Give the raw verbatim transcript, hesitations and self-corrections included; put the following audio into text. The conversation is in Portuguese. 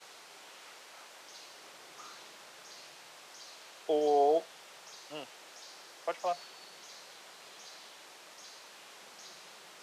Ou... Hum, pode falar.